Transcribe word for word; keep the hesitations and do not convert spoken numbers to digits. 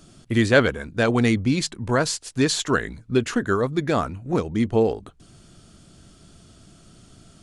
It is evident that when a beast breasts this string, the trigger of the gun will be pulled.